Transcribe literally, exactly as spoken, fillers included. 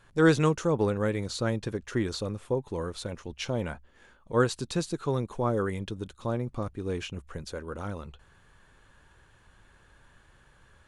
There is no trouble in writing a scientific treatise on the folklore of central China, or a statistical inquiry into the declining population of Prince Edward Island.